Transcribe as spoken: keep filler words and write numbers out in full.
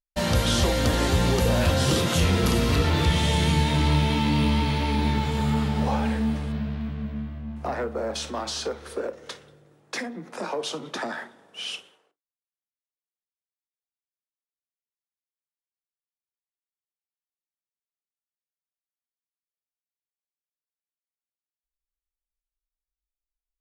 I have asked myself that ten thousand times.